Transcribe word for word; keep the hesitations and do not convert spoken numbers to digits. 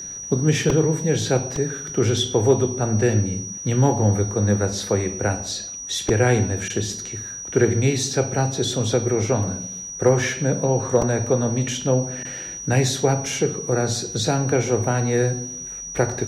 Módlmy się również za tych, którzy z powodu pandemii nie mogą wykonywać swojej pracy. Wspierajmy wszystkich, których miejsca pracy są zagrożone. Prośmy o ochronę ekonomiczną najsłabszych oraz zaangażowanie w praktykowanie